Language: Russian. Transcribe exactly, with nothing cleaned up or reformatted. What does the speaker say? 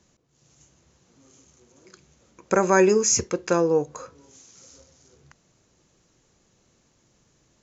провалился потолок